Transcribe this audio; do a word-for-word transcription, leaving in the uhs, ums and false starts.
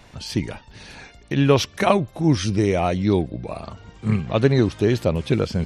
Siga. Los caucus de Iowa. ¿Ha tenido usted esta noche la sensación